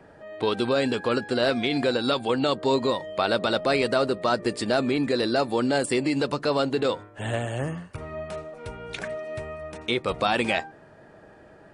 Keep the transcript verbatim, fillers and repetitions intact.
பொதுவா இந்த குளத்துல மீன்கள் எல்லாம் ஒன்னா போகும். பல பலப்பா ஏதாவது பாத்துச்சுன்னா மீன்கள் எல்லாம் ஒன்னா சேர்ந்து இந்த பக்கம் வந்துடும். இப்ப பாருங்க,